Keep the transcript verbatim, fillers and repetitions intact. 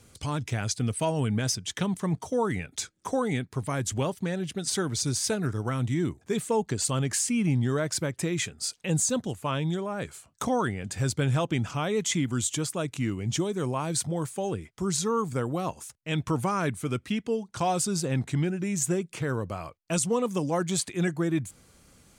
Podcast and the following message come from Corient. Corient provides wealth management services centered around you. They focus on exceeding your expectations and simplifying your life. Corient has been helping high achievers just like you enjoy their lives more fully, preserve their wealth, and provide for the people, causes, and communities they care about. As one of the largest integrated